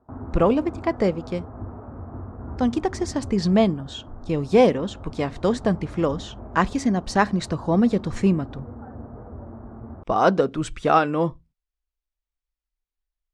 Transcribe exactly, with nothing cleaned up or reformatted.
Πρόλαβε και κατέβηκε. Τον κοίταξε σαστισμένος και ο γέρος, που και αυτός ήταν τυφλός, άρχισε να ψάχνει στο χώμα για το θύμα του. «Πάντα τους πιάνω»,